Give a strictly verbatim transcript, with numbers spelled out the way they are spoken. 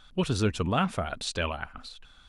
"What is there to laugh at?" Stella asked.